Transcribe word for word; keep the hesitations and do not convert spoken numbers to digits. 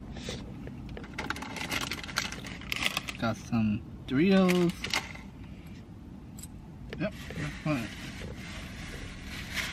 Got some Doritos. Yep, that's fine.